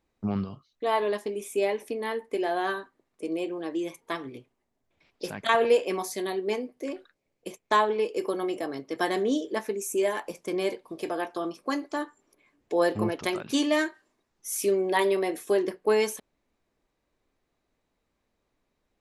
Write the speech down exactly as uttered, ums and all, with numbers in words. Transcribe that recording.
mundo. Claro, la felicidad al final te la da tener una vida estable. Exacto. Estable emocionalmente, estable económicamente. Para mí la felicidad es tener con qué pagar todas mis cuentas, poder Uh, comer total. tranquila. Si un año me fue el después,